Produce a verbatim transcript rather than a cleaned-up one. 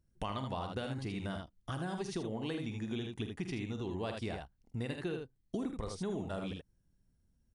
പണം വാഗ്ദാനം ചെയ്യുന്ന അനാവശ്യ ഓൺലൈൻ ലിങ്കുകളിൽ ക്ലിക്ക് ചെയ്യുന്നത് ഒഴിവാക്കിയാൽ നിനക്ക് ഒരു പ്രശ്നവും ഉണ്ടാവില്ല.